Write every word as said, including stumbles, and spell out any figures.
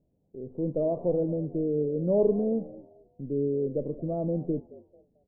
Eh, fue un trabajo realmente enorme de, de aproximadamente